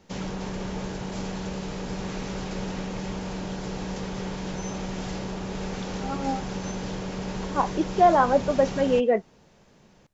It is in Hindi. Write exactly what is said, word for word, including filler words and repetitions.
हाँ, इसके अलावा तो बस मैं यही करती